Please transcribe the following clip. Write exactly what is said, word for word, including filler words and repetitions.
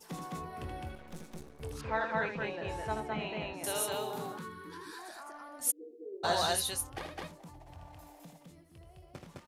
Heartbreaking that something so... I was just...